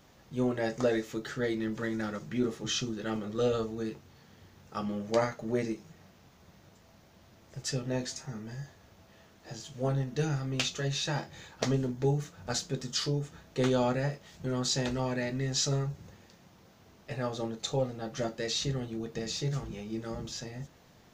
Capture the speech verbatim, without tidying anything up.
You and Athletic for creating and bringing out a beautiful shoe that I'm in love with. I'm gonna rock with it. Until next time, man. That's one and done. I mean, straight shot. I'm in the booth. I spit the truth. Gave you all that. You know what I'm saying? All that and then some. And I was on the toilet and I dropped that shit on you with that shit on you. You know what I'm saying?